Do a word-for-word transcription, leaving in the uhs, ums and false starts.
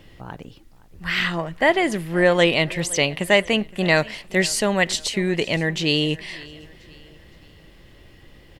body. Wow, that is really interesting, because I think, you know, there's so much to the energy